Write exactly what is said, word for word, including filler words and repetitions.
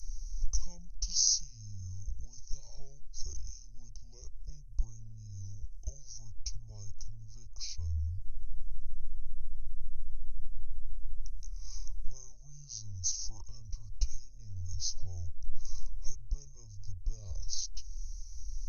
come to see you with the hope that you would let me bring you over to my conviction. My reasons for entertaining this hope had been of the best.